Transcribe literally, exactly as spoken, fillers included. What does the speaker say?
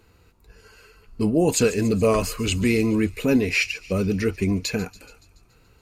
The water in the bath was being replenished by the dripping tap.